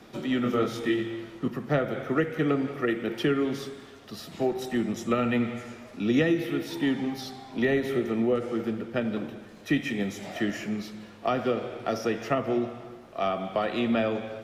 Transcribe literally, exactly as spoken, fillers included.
At the university, who prepare the curriculum, create materials to support students' learning, liaise with students, liaise with and work with independent teaching institutions, either as they travel um, by email